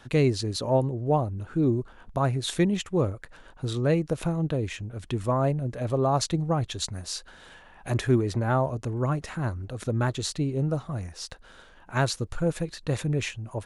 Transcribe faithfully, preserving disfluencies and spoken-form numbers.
gazes on one who, by his finished work, has laid the foundation of divine and everlasting righteousness, and who is now at the right hand of the Majesty in the highest, as the perfect definition of